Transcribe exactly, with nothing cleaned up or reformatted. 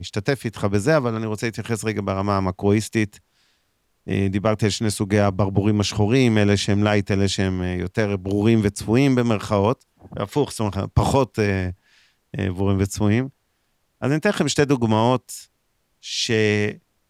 משתתף איתך בזה, אבל אני רוצה להתייחס רגע ברמה המקרואיסטית. דיברתי על שני סוגי הברבורים השחורים, אלה שהם לייט, אלה שהם יותר ברורים וצפויים במרכאות, והפוך, זאת אומרת, פחות ברורים וצפויים. אז אני אתן לכם שתי דוגמאות